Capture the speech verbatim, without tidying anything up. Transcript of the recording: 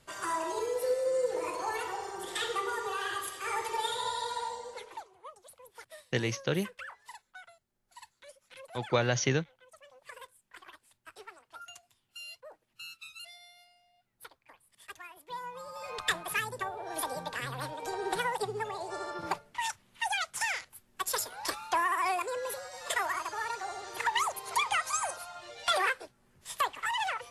¿De la historia? ¿O cuál ha sido?